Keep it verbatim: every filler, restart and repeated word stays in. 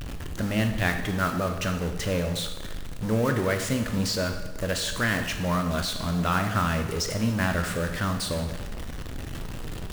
The Man Pack do not love jungle tales, nor do I think, Misa, that a scratch more or less on thy hide is any matter for a council.